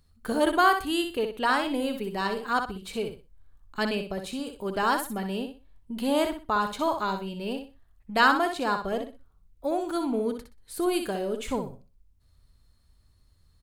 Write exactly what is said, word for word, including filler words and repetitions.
ઘરમાંથી કેટલાયને વિદાય આપી છે, અને પછી ઉદાસ મને ઘેર પાછો આવીને, ડામચિયા પર ઊંઘમૂધ સૂઈ ગયો છું.